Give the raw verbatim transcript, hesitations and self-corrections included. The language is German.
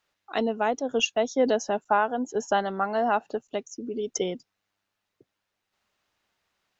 Eine weitere Schwäche des Verfahrens ist seine mangelhafte Flexibilität.